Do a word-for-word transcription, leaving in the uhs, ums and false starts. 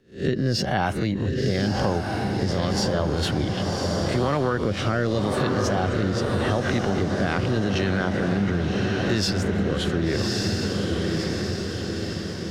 Fitness Athlete with Dan Pope is on sale this week. If you want to work with higher level fitness athletes and help people get back into the gym after an injury, this is the course for you.